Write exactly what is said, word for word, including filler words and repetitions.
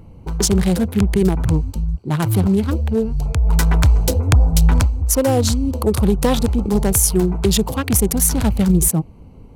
J'aimerais repulper ma peau, la raffermir un peu. Cela agit contre les taches de pigmentation et je crois que c'est aussi raffermissant.